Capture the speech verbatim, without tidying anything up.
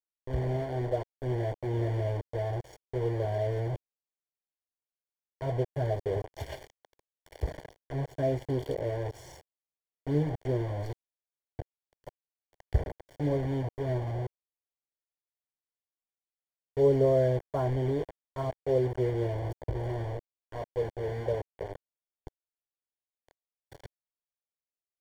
Ang pinakamataas kulay avocado. Ang size nito is medium, small medium. Color family apple green. Apple green daw.